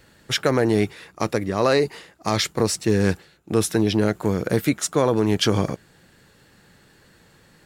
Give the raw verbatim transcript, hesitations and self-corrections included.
troška menej a tak ďalej, až proste dostaneš nejaké ef iks-ko alebo niečo